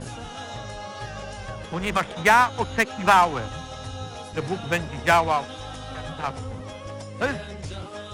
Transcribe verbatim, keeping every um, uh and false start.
Ponieważ ja oczekiwałem, że Bóg będzie działał jak zawsze. To jest